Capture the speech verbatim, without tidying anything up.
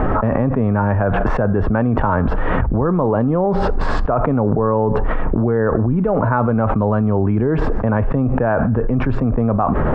Anthony and I have said this many times. We're millennials stuck in a world where we don't have enough millennial leaders, and I think that the interesting thing about